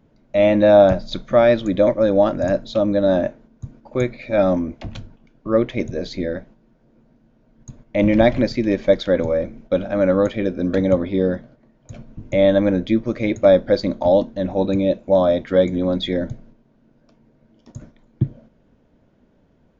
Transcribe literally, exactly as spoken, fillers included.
And uh, surprise, we don't really want that, so I'm gonna quick um, rotate this here. And you're not gonna see the effects right away, but I'm gonna rotate it, then bring it over here. And I'm gonna duplicate by pressing Alt and holding it while I drag new ones here.